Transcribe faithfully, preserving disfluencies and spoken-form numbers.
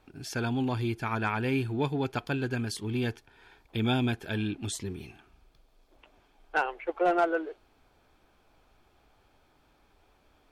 سلام الله تعالى عليه، وهو تقلد مسؤولية إمامة المسلمين. نعم، شكرا على